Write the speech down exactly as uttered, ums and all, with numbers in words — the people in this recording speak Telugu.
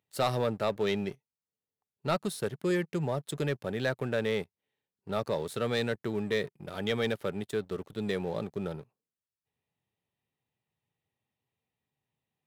ఉత్సాహమంతా పోయింది. నాకు సరిపోయేట్టు మార్చుకునే పని లేకుండానే నాకు అవసరమైనట్టు ఉండే నాణ్యమైన ఫర్నిచర్ దొరుకుతుందేమో అనుకున్నాను.